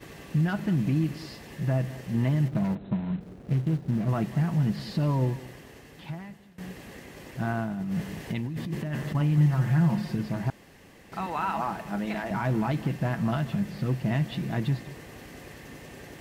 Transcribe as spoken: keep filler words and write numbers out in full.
nothing beats that Neanderthal song. It just, like, that one is so catchy. Um, and we keep that playing in our house as our house. Oh, wow. I mean, I, I like it that much. It's so catchy. I just,